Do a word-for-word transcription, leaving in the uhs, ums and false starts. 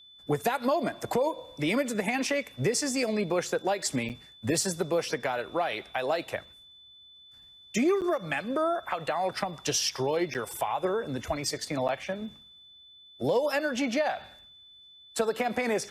With that moment, the quote, the image of the handshake, this is the only Bush that likes me. This is the Bush that got it right. I like him. Do you remember how Donald Trump destroyed your father in the twenty sixteen election? Low energy jab. So the campaign is,